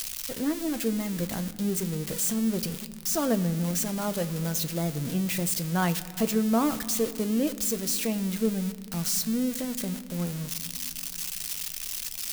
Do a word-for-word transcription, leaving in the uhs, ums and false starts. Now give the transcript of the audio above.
But Leonard remembered uneasily that somebody, Solomon or some other who must have led an interesting life, had remarked that the lips of a strange woman are smoother than oil.